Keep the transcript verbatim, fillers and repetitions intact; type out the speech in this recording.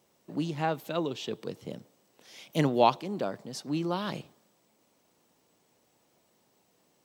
we have fellowship with him, and walk in darkness, we lie.